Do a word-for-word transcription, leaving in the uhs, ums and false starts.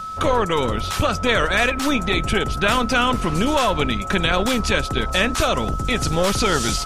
Corridors. Plus, there are added weekday trips downtown from New Albany, Canal Winchester, and Tuttle. It's more service,